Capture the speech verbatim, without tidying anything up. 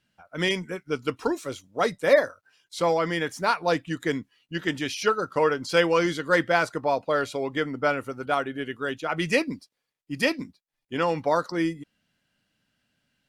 I mean, the, the proof is right there. So, I mean, it's not like you can you can just sugarcoat it and say, well, he's a great basketball player, so we'll give him the benefit of the doubt. He did a great job. He didn't. He didn't. You know, and Barkley,